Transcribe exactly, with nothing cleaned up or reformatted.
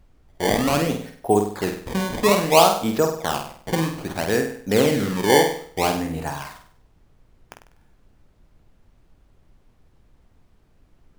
원어는 곧 그 승수형과 이적자, 형용사를 내 눈으로 보았느니라.